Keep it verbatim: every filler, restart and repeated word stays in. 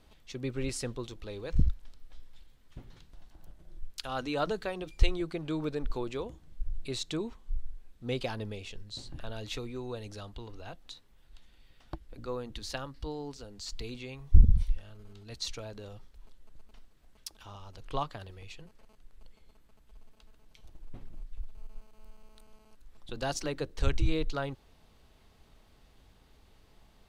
Should be pretty simple to play with. Uh, the other kind of thing you can do within Kojo is to make animations, and I'll show you an example of that. I go into samples and staging, and let's try the uh, the clock animation. So that's like a thirty-eight line